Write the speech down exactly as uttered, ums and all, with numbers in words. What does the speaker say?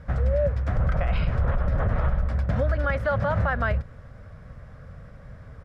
Okay. Holding myself up by my